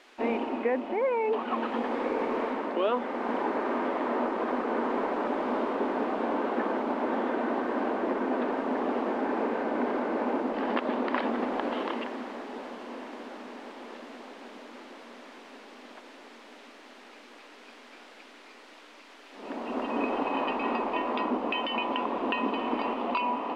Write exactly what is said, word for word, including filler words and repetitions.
Good thing. Well,